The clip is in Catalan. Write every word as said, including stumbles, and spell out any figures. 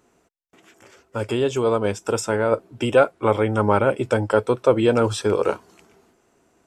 Aquella jugada mestra cegà d'ira la reina mare i tancà tot a via negociadora.